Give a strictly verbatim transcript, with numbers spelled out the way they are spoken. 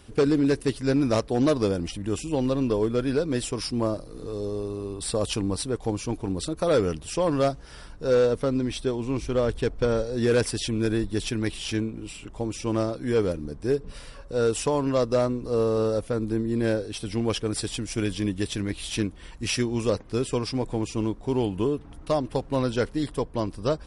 C H P'li milletvekillerinin de, hatta onlar da vermişti biliyorsunuz. Onların da oylarıyla meclis soruşturması açılması ve komisyon kurulmasına karar verildi. Sonra e, efendim işte uzun süre A K P yerel seçimleri geçirmek için komisyona üye vermedi. E, sonradan e, efendim yine işte Cumhurbaşkanı seçim sürecini geçirmek için işi uzattı. Soruşturma komisyonu kuruldu. Tam toplanacaktı. İlk toplantıda